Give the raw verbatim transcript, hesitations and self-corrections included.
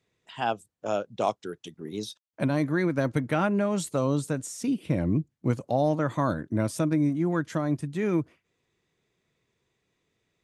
have uh, doctorate degrees. And I agree with that. But God knows those that seek him with all their heart. Now, something that you were trying to do